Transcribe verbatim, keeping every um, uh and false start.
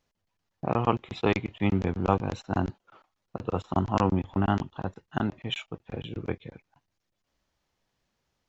به هر حال کسایی که تو این وبلاگ هستن و داستانها رو میخونن قطعا عشق رو تجربه کردن.